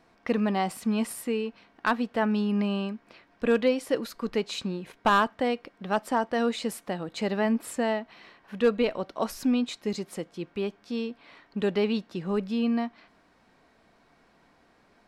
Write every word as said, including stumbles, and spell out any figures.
krmné směsi a vitamíny. Prodej se uskuteční v pátek dvacátého šestého července v době od osm čtyřicet pět do devět hodin